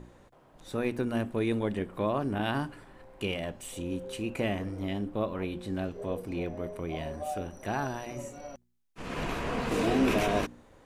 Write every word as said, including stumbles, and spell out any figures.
So ito na po yung order ko na K F C chicken. Yan po, original po, flavor po yan. So guys, yan guys.